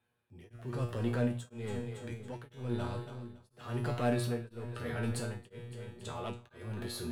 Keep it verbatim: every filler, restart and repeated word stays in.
నేర్పుగా పని కానిచ్చుకునే pick pocket వల్ల స్థానిక ప్యారిస్ రైళ్లలో ప్రయాణించాలంటే చాలా భయం అనిపిస్తుంది.